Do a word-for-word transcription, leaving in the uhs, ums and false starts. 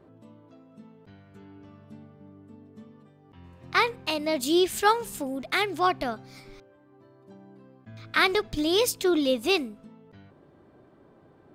and energy from food and water, and a place to live in.